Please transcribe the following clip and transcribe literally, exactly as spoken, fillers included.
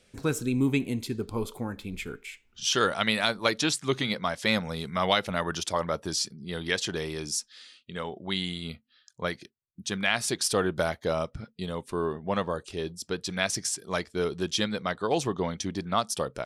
simplicity moving into the post-quarantine church? Sure. I mean, I, like just looking at my family, my wife and I were just talking about this, you know, yesterday is, you know, we like gymnastics started back up, you know, for one of our kids, but gymnastics, like the, the gym that my girls were going to did not start back